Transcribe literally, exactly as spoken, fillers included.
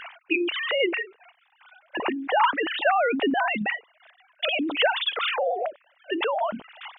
You said the darkest star of the night. It just before the dawn.